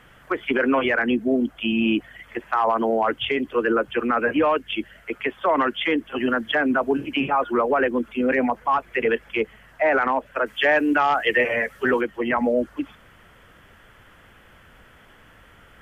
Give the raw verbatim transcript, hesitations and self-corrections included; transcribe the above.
Questi per noi erano i punti che stavano al centro della giornata di oggi e che sono al centro di un'agenda politica sulla quale continueremo a battere, perché è la nostra agenda ed è quello che vogliamo conquistare.